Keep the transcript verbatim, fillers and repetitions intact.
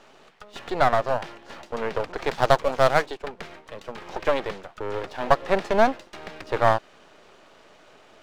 쉽진 않아서 오늘 이제 어떻게 바닥 공사를 할지 좀, 네, 좀 걱정이 됩니다. 그 장박 텐트는 제가